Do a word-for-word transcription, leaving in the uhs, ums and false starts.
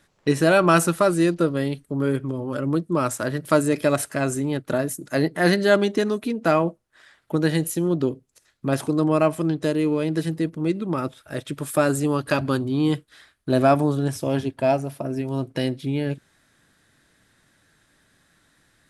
Esse era massa, eu fazia também com meu irmão, era muito massa. A gente fazia aquelas casinhas atrás. A gente, a gente geralmente ia no quintal quando a gente se mudou. Mas quando eu morava no interior ainda, a gente ia pro meio do mato. Aí, tipo, fazia uma cabaninha, levava uns lençóis de casa, fazia uma tendinha.